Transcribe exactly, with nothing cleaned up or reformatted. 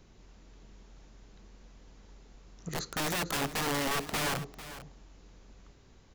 расскажи о компании лукойл